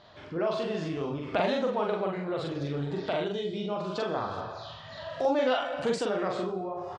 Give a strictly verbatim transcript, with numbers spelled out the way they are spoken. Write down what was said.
Velocity zero होगी। पहले तो point of contact velocity zero नहीं थी, पहले तो वी नॉट तो चल रहा था, ओमेगा फिर से लगना शुरू हुआ,